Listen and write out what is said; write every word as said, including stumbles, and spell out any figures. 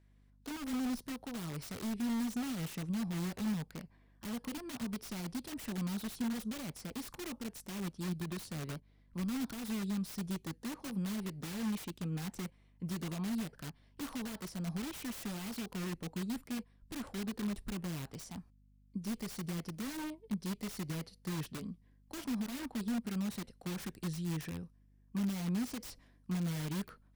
Тому вони не спілкувалися, і він не знає, що в нього є онуки. Але Корінна обіцяє дітям, що вона з усім розбереться і скоро представить їх дідусеві. Вона наказує їм сидіти тихо в найвіддаленішій кімнаті дідова маєтка і ховатися на горищі щоразу, коли покоївки приходитимуть прибиратися. Діти сидять день, діти сидять тиждень. Кожного ранку їм приносять кошик із їжею. Минає місяць, минає рік,